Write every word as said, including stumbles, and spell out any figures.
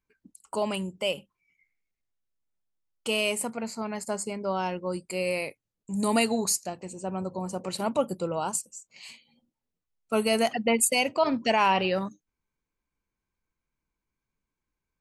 comenté que esa persona está haciendo algo y que no me gusta que estés hablando con esa persona porque tú lo haces. Porque de, de ser contrario,